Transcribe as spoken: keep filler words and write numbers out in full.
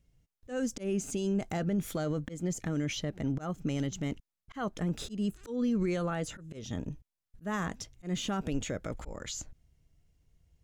Those days seeing the ebb and flow of business ownership and wealth management helped Ankiti fully realize her vision. That and a shopping trip, of course.